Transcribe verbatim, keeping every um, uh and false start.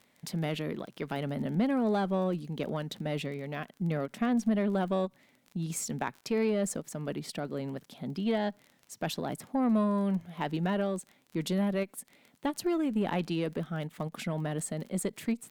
to measure like your vitamin and mineral level. You can get one to measure your na- neurotransmitter level, yeast and bacteria. So if somebody's struggling with candida, specialized hormone, heavy metals, your genetics, that's really the idea behind functional medicine, is it treats